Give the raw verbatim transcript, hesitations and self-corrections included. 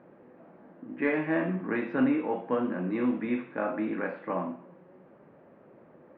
Jayhan recently opened a new Beef Galbi restaurant.